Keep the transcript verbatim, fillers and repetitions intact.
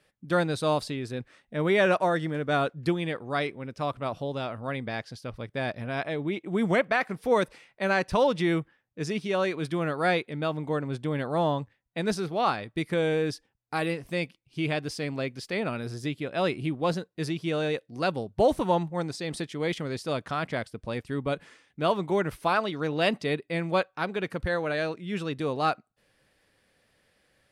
during this offseason, and we had an argument about doing it right when it talked about holdout and running backs and stuff like that. And I, we we went back and forth, and I told you Ezekiel Elliott was doing it right and Melvin Gordon was doing it wrong. And this is why, because I didn't think he had the same leg to stand on as Ezekiel Elliott. He wasn't Ezekiel Elliott level. Both of them were in the same situation where they still had contracts to play through, but Melvin Gordon finally relented. And what I'm going to compare what I usually do a lot